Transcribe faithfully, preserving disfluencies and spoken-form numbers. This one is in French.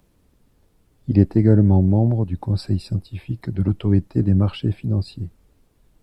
Il est également membre du conseil scientifique de l'Autorité des marchés financiers.